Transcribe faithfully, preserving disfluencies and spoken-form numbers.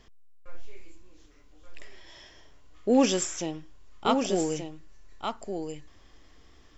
ужасы акулы акулы